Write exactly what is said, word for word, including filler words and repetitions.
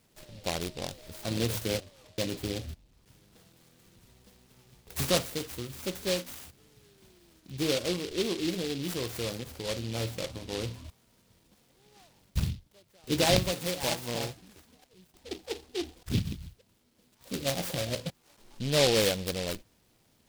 Body block. I missed it. Get it here. You got sixty. Six six. Dude, it, it, it, even an unusual killing. It's cool. I didn't notice that before. The guy was like, hey, asshole. Yeah, okay. No way I'm gonna, like,